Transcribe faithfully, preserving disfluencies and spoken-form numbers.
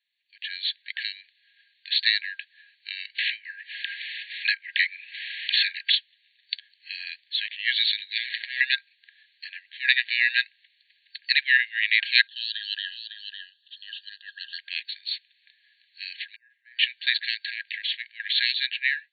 which has become the standard uh, for networking descendants. Uh, so you can use this in a live environment, in a recording environment, anywhere where you need high quality audio, audio, audio, you can use one of our Red Light boxes. Uh, for more information, please contact your Sweetwater sales engineer.